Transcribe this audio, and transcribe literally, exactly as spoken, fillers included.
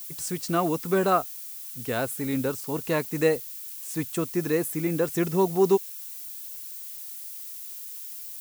Light ಸ್ವಿಚ್ನ ಒತ್ಬೇಡ. Gas cylinder ಸೋರ್ಕೆ ಆಗ್ತಿದೆ. Switch ಒತ್ತಿದ್ರೆ cylinder ಸಿಡ್ದ್ ಹೋಗ್ಬೋದು.